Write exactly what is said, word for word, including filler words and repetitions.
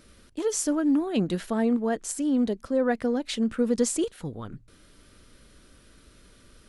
It is so annoying to find what seemed a clear recollection prove a deceitful one.